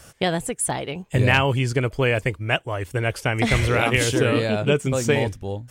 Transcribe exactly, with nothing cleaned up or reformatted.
Yeah, that's exciting. And yeah. now he's going to play, I think, MetLife the next time he comes around here. Sure, so yeah. that's insane. Like multiple.